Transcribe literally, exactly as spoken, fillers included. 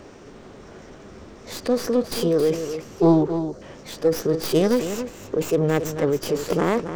Что случилось у... Что случилось восемнадцатого числа